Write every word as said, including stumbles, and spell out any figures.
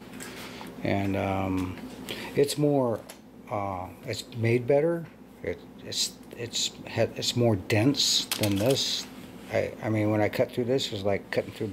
and um, it's more uh, it's made better. It, it's it's it's more dense than this. I, I mean, when I cut through this, it was like cutting through